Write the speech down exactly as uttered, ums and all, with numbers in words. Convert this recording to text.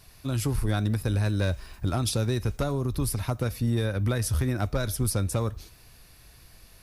نشوفوا يعني مثل هالانشطه هذه تتطور وتوصل حتى في بلايص اخرين ابار سوسه نتصور